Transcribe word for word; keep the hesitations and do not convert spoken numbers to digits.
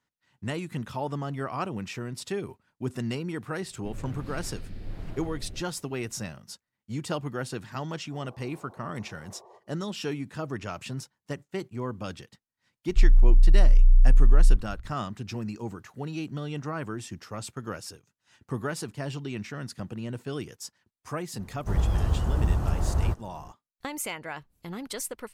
Now you can call them on your auto insurance too with the Name Your Price tool from Progressive. It works just the way it sounds. You tell Progressive how much you want to pay for car insurance, and they'll show you coverage options that fit your budget. Get your quote today at Progressive dot com to join the over twenty-eight million drivers who trust Progressive. Progressive Casualty Insurance Company and Affiliates. Price and coverage match limited by state law. I'm Sandra, and I'm just the professional